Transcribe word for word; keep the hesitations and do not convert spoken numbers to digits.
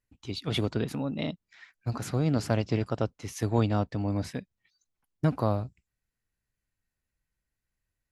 っていうお仕事ですもんね。なんかそういうのされてる方ってすごいなって思います。なんか、